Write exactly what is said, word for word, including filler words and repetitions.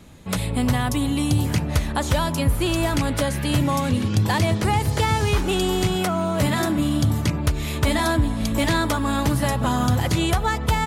And I believe, I sure can see I'm a testimony that the grace carry me, oh, and I mean, and I mean, and I'm by my own step, all I